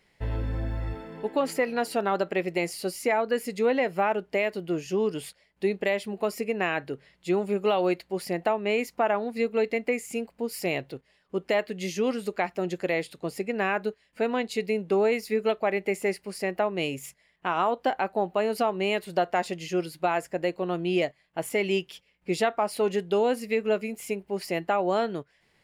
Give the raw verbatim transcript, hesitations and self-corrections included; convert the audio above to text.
O Conselho Nacional da Previdência Social decidiu elevar o teto dos juros do empréstimo consignado de um vírgula oito por cento ao mês para um vírgula oitenta e cinco por cento. O teto de juros do cartão de crédito consignado foi mantido em dois vírgula quarenta e seis por cento ao mês. A alta acompanha os aumentos da taxa de juros básica da economia, a Selic, que já passou de doze vírgula vinte e cinco por cento ao ano